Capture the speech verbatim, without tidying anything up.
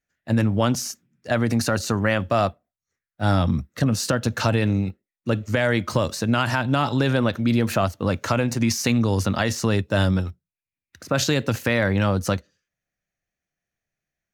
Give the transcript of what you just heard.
And then once everything starts to ramp up, um, kind of start to cut in like very close and not have, not live in like medium shots, but like cut into these singles and isolate them. And especially at the fair, you know, it's like,